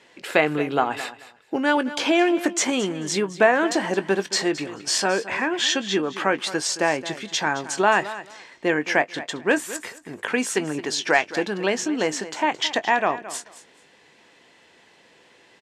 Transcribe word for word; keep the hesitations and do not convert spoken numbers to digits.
family life. Well, now, in caring for teens, you're bound to hit a bit of turbulence, so how should you approach this stage of your child's life? They're attracted to risk, increasingly distracted, and less and less attached to adults.